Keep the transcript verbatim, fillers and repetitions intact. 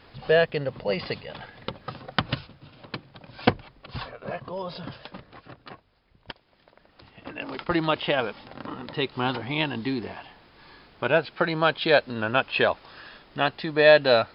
it's back into place again. There that goes. And then we pretty much have it. I'm going to take my other hand and do that. But that's pretty much it in a nutshell. Not too bad. Uh,